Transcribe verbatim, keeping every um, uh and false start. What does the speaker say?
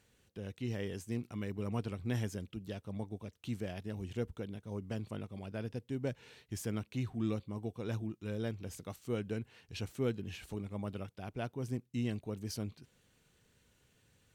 kihelyezni, amelyekből a madarak nehezen tudják a magokat kiverni, ahogy röpködnek, ahogy bent vannak a madáretetőbe, hiszen a kihullott magok lehull, lent lesznek a földön, és a földön is fognak a madarak táplálkozni. Ilyenkor viszont